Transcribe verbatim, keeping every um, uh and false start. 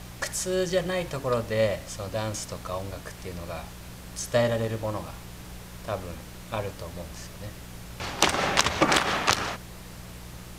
苦痛じゃないところでそのダンスとか音楽っていうのが伝えられるものが多分あると思うんですよね。